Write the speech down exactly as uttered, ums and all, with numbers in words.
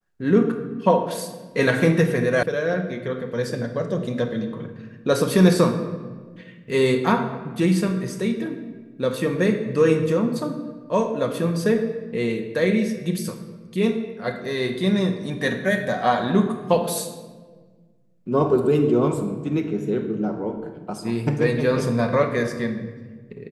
Luke Hobbs, el agente federal, federal que creo que aparece en la cuarta o quinta película. Las opciones son eh, A. Jason Statham, la opción B. Dwayne Johnson o la opción C. Eh, Tyrese Gibson. ¿Quién, eh, ¿quién interpreta a Luke Hobbs? No, pues Dwayne Johnson, tiene que ser pues La Roca. Pasó. Sí, Dwayne Johnson, La Roca es quien